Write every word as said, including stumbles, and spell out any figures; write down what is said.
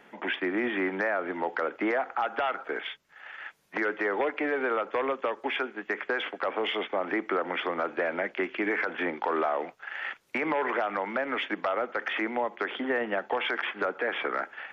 που στηρίζει η Νέα Δημοκρατία αντάρτες. Διότι εγώ, κύριε Δελατόλα, το ακούσατε και χθες που καθόσασταν δίπλα μου στον Αντένα, και κύριε Χατζηνικολάου, είμαι οργανωμένος στην παράταξή μου από το χίλια εννιακόσια εξήντα τέσσερα.